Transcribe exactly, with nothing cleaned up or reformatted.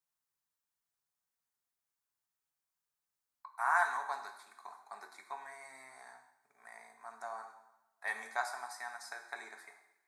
Ah, no, cuando chico. Cuando chico me, me mandaban. En mi casa me hacían hacer caligrafía.